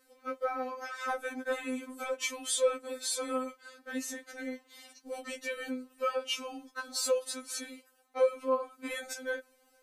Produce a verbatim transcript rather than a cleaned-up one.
about having a virtual service, so basically we'll be doing virtual consultancy over the internet.